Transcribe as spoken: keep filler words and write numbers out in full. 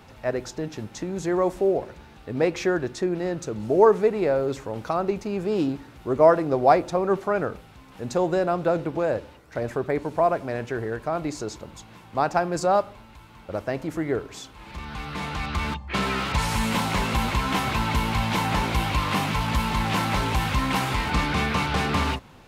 at extension two oh four. And make sure to tune in to more videos from Conde T V regarding the white toner printer. Until then, I'm Doug DeWitt, Transfer Paper Product Manager here at Conde Systems. My time is up, but I thank you for yours.